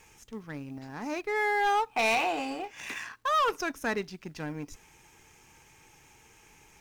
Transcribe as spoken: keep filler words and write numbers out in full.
Raina. Hey, girl. Hey. Oh, I'm so excited you could join me today.